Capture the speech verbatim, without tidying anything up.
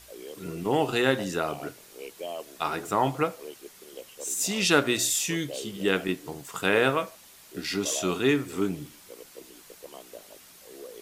non réalisable. Par exemple, si j'avais su qu'il y avait ton frère, je serais venu.